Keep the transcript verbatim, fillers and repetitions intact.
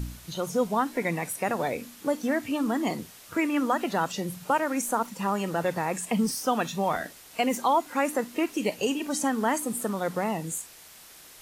She'll still want for your next getaway, like European linen, premium luggage options, buttery soft Italian leather bags, and so much more. And it's all priced at fifty to eighty percent less than similar brands.